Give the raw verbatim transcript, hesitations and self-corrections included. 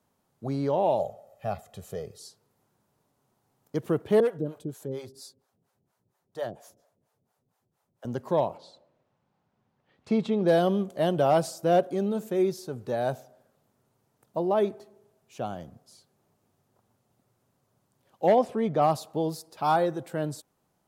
we all have to face. It prepared them to face death and the cross, teaching them and us that in the face of death, a light shines. All three Gospels tie the trans-